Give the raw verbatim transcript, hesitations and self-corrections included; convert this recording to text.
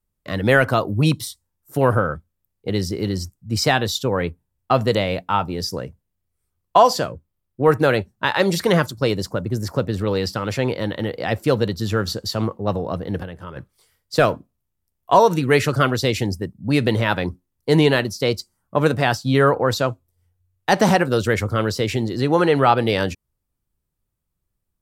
And America weeps for her. It is, it is the saddest story of the day, obviously. Also, worth noting, I, I'm just going to have to play you this clip because this clip is really astonishing, and, and I feel that it deserves some level of independent comment. So, all of the racial conversations that we have been having in the United States over the past year or so, at the head of those racial conversations is a woman named Robin DiAngelo.